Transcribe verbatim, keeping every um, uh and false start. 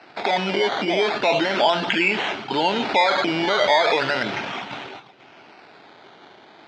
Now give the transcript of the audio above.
can be a serious problem on trees grown for timber or ornament.